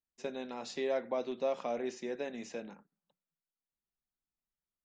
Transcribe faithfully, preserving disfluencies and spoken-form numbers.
izenen hasierak batuta jarri zieten izena.